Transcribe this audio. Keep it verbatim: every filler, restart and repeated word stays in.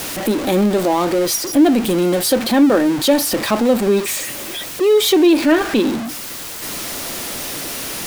at the end of August and the beginning of September. In just a couple of weeks, you should be happy.